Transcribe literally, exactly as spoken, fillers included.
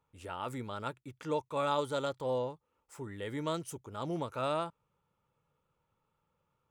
ह्या विमानाक इतलो कळाव जाला तो, फुडलें विमान चुकना मूं म्हाका?